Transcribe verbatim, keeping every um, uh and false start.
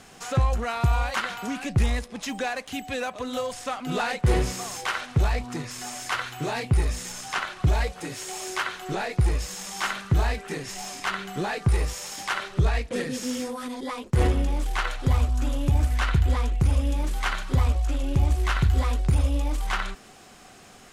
It's alright, we could dance, but you gotta keep it up a little something like this, like this, like this, like this, like this, like this, like this, like this. Baby, do you want it like this, like this, like this, like this, like this?